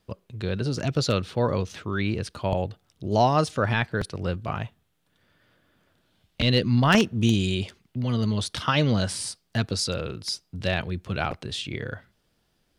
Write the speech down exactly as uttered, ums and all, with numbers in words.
good. This was episode four oh three. It's called Laws for Hackers to Live By. And it might be one of the most timeless episodes that we put out this year.